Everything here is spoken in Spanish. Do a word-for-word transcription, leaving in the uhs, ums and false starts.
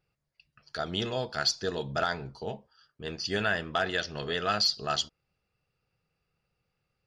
Camilo Castelo Branco menciona en varias novelas las